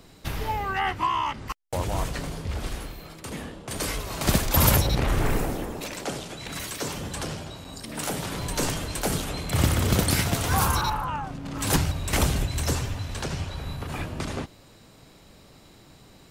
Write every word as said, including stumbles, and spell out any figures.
Forever! Warlock.